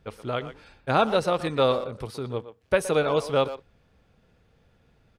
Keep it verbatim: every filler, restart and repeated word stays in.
der Flaggen. Wir haben das auch in der, in der besseren Auswertung